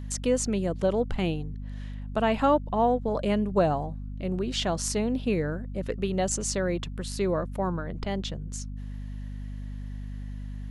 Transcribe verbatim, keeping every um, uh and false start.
This gives me a little pain, but I hope all will end well, and we shall soon hear if it be necessary to pursue our former intentions.